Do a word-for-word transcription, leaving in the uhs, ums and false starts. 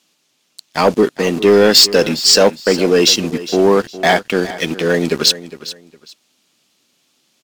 Albert Bandura studied self-regulation before, after, and during the response.